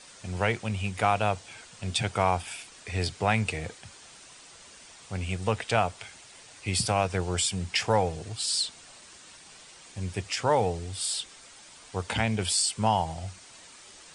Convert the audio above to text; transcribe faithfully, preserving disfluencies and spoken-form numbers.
And right when he got up and took off his blanket, when he looked up, he saw there were some trolls. And the trolls were kind of small,